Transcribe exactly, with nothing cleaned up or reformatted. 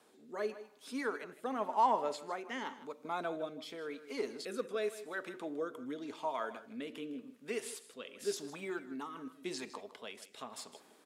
right here in front of all of us right now. What nine oh one Cherry is, is a place where people work really hard making this place, this weird non-physical place, possible.